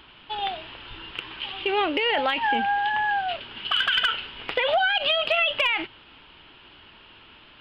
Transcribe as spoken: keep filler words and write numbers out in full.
She won't do it, Lexi.